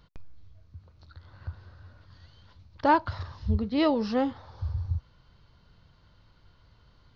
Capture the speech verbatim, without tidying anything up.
так где уже